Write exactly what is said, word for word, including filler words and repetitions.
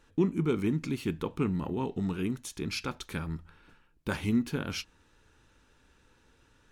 Unüberwindliche Doppelmauer umringt den Stadtkern. Dahinter